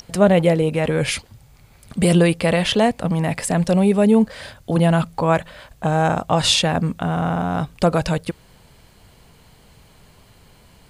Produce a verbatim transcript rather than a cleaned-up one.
Van egy elég erős bérlői kereslet, aminek szemtanúi vagyunk, ugyanakkor uh, azt sem uh, tagadhatjuk.